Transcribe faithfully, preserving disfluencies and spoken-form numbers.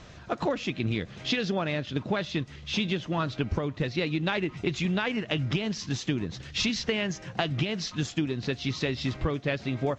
Of course she can hear. She doesn't want to answer the question. She just wants to protest. Yeah, United, it's United against the students. She stands against the students that she says she's protesting for.